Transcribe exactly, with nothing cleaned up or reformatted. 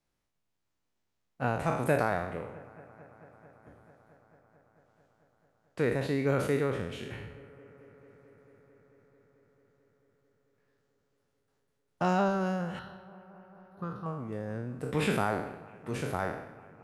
呃，它不在大洋洲。对，它是一个非洲城市。呃，官方语言不是法语，不是法语。